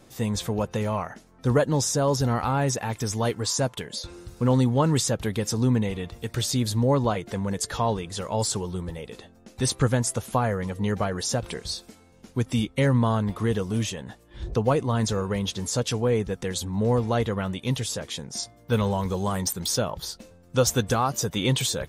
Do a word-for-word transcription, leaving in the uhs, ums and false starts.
things for what they are. The retinal cells in our eyes act as light receptors. When only one receptor gets illuminated, it perceives more light than when its colleagues are also illuminated. This prevents the firing of nearby receptors. With the Ehrmann grid illusion, the white lines are arranged in such a way that there's more light around the intersections than along the lines themselves. Thus, the dots at the intersections